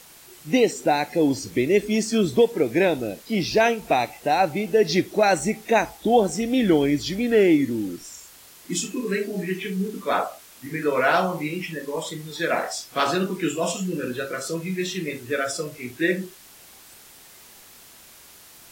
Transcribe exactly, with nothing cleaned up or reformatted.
destaca os benefícios do programa, que já impacta a vida de quase quatorze milhões de mineiros. Isso tudo vem com um objetivo muito claro, de melhorar o ambiente de negócio em Minas Gerais, fazendo com que os nossos números de atração de investimento e geração de emprego